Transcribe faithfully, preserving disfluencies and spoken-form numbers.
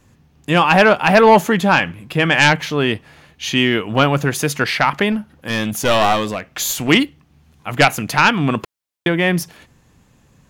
you know, I had a, I had a little free time. Kim actually, she went with her sister shopping, and so I was like, sweet, I've got some time. I'm gonna play video games.